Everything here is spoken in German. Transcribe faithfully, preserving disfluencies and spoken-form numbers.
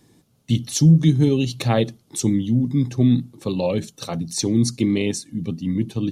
Die Zugehörigkeit zum Judentum verläuft traditionsgemäß über die mütterliche